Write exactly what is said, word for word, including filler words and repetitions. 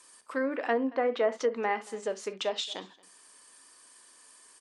Crude, undigested masses of suggestion.